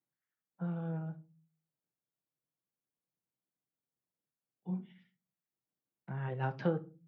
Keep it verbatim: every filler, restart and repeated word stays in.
เอออุ๊ยตายแล้วเธอ